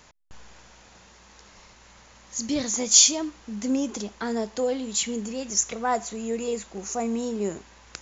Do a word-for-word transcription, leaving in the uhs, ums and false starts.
сбер зачем дмитрий анатольевич медведев скрывает свою еврейскую фамилию